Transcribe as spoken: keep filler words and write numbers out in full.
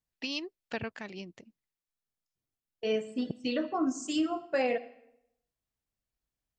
Team perro caliente. Eh, sí, sí los consigo, pero